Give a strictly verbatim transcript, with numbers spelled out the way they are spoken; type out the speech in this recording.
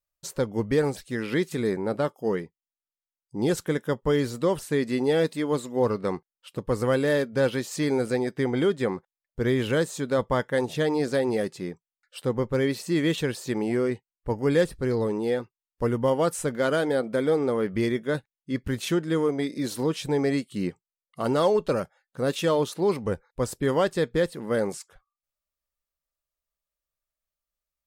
губернских жителей над Окой. Несколько поездов соединяют его с городом, что позволяет даже сильно занятым людям приезжать сюда по окончании занятий, чтобы провести вечер с семьей, погулять при луне, полюбоваться горами отдаленного берега и причудливыми излучинами реки, а на утро, к началу службы, поспевать опять в Энск.